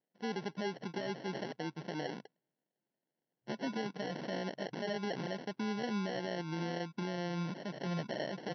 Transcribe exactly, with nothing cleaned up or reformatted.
food as opposed to grocery shopping for cement. That's a good person.